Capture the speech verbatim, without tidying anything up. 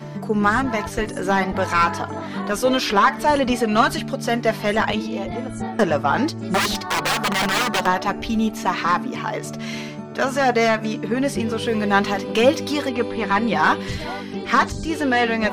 Kuman wechselt seinen Berater. Das ist so eine Schlagzeile, die ist in neunzig Prozent der Fälle eigentlich eher irrelevant. Nicht aber, wenn der neue Berater Pini Zahavi heißt. Das ist ja der, wie Hoeneß ihn so schön genannt hat, geldgierige Piranha. Hat diese Meldung jetzt